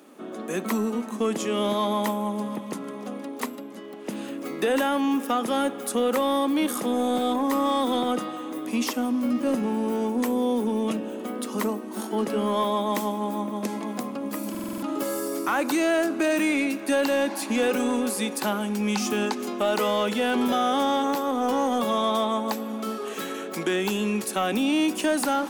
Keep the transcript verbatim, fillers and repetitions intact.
بگو کجا، دلم فقط تو رو میخواد، پیشم بمون تو رو خدا. اگه بری دلت یه روزی تنگ میشه برای من، به این تنی که زخم